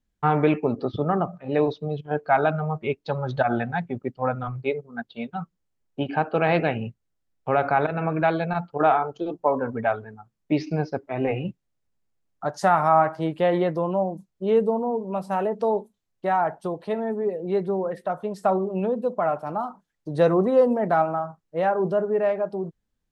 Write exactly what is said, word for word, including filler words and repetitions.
हाँ बिल्कुल, तो सुनो ना, पहले उसमें जो है काला नमक एक चम्मच डाल लेना, क्योंकि थोड़ा नमकीन होना चाहिए ना, तीखा तो रहेगा ही। थोड़ा काला नमक डाल लेना, थोड़ा आमचूर पाउडर भी डाल देना पीसने से पहले ही। अच्छा हाँ ठीक है, ये दोनों ये दोनों मसाले तो क्या चोखे में भी, ये जो स्टफिंग था उनमें भी तो पड़ा था ना, तो जरूरी है इनमें डालना। यार उधर भी रहेगा तो